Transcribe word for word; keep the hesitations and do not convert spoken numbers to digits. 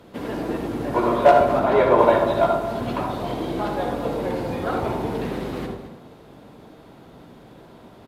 ご乗車ありがとうございました。